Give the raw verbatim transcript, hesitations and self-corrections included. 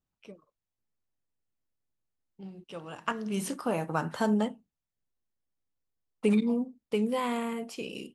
kiểu ừ, kiểu là ăn vì sức khỏe của bản thân đấy. Tính tính ra chị